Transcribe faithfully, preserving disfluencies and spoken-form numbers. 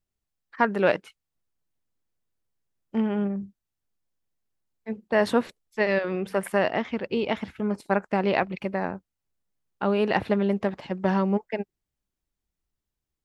لحد دلوقتي. امم انت شفت مسلسل اخر ايه اخر فيلم اتفرجت عليه قبل كده؟ او ايه الافلام اللي انت بتحبها وممكن؟